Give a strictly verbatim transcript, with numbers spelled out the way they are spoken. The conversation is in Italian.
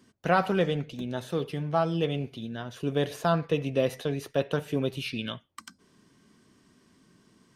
Prato Leventina sorge in Val Leventina, sul versante di destra rispetto al fiume Ticino.